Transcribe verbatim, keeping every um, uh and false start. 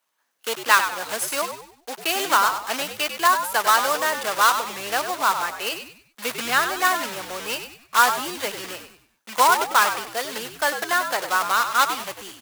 કેટલાક રહસ્યો ઉકેલવા અને કેટલાક સવાલોના જવાબ મેળવવા માટે વિજ્ઞાનના નિયમોને આધીન રહીને ગોડ પાર્ટિકલની કલ્પના કરવામાં આવી હતી.